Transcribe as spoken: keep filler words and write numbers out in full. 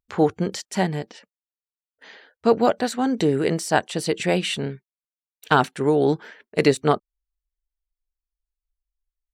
Portent tenet. But what does one do in such a situation? After all, it is not